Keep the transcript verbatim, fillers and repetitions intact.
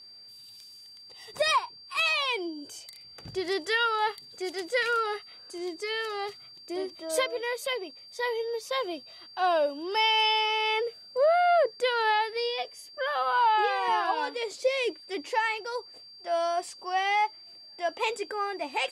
The end! Do-do-do-a, do-do-do-a, do-do-do-a, do-do-do-a. Soaping, no soaping, soaping, no soaping. Oh man! Woo! Dora the Explorer! Yeah, all the shapes, the triangle, the square, the pentagon, the hex.